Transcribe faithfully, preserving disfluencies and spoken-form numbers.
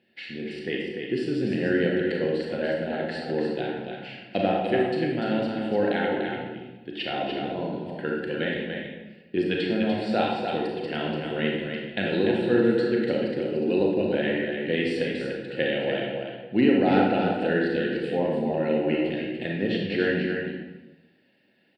Mid-State. This is an area of the coast that I have not explored that much. About fifteen miles before Albuquerque, the childhood home of Kurt Cobain, is the turnoff south towards the town of Rainier, and a little further to the coast of the Willapa Bay Base Center, K O A. We arrived on Thursday before Memorial Weekend, and this journey